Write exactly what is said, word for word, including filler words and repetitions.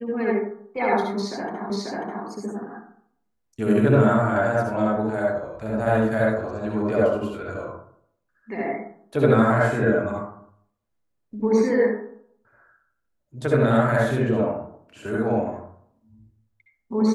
就会掉出舌头，舌头是什么？有一个男孩，他从来不开口，但他一开口，他就会掉出舌头。对。这个男孩是人吗？不是。这个男孩是一种水果吗？不是。